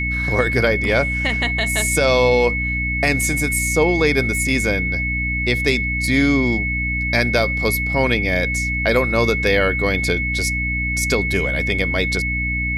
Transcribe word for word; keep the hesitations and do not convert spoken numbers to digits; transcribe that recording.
or a good idea. So, and since it's so late in the season, if they do end up postponing it, I don't know that they are going to just still do it. I think it might just